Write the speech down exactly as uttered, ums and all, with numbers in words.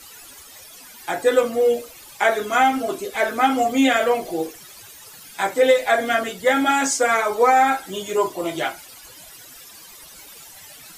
atelo mu alimamu ti alimamu mi alonko atele alimami jama sawa ni Europe kono jam